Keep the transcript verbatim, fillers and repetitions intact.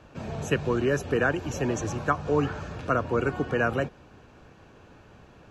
se podría esperar y se necesita hoy para poder recuperar la